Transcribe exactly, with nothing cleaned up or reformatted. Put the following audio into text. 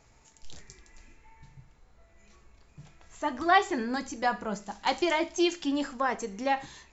Согласен, но тебя просто оперативки не хватит для